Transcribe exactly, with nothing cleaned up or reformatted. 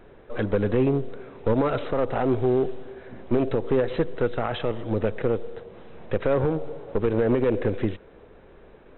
البلدين وما أسفرت عنه من توقيع ستة عشر مذكرة تفاهم وبرنامجا تنفيذيا.